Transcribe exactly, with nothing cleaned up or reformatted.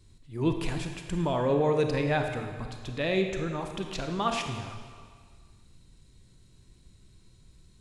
You'll catch it tomorrow or the day after, but today turn off to Charmashnia.